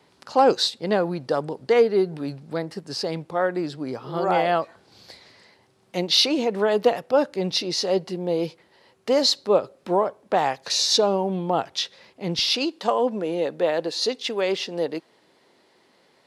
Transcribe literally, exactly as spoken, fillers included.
close. You know, we double dated, we went to the same parties, we hung right. out. And she had read that book, and she said to me, this book brought back so much. And she told me about a situation that